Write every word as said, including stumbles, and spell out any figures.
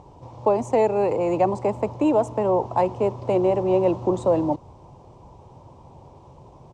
pueden ser, eh, digamos que efectivas, pero hay que tener bien el pulso del momento.